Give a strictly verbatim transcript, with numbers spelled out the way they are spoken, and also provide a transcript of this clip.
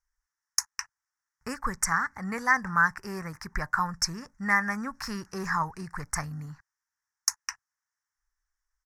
Equator nĩ landmark ĩ Laikipia County na Nanyuki ĩ hau Equator-inĩ.